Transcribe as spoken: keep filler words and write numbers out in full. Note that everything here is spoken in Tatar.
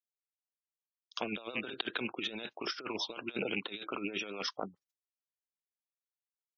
Андагы бер төркем күзәнәк күрше рухлар белән элемтәгә керүгә җайлашкан.